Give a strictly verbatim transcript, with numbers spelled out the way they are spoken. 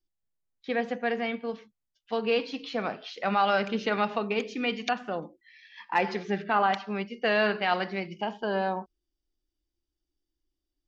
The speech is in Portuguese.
Que vai ser, por exemplo, foguete que chama, que é uma aula que chama foguete e meditação. Aí, tipo, você fica lá, tipo, meditando, tem aula de meditação.